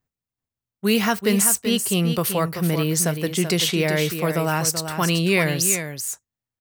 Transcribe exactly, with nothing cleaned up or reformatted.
We have been, we have speaking, been speaking before committees, before committees of the judiciary, of the judiciary for the last, for the last twenty years.